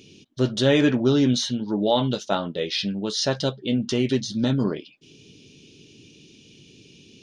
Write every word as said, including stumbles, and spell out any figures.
The David Williamson Rwanda Foundation was set up in David's memory.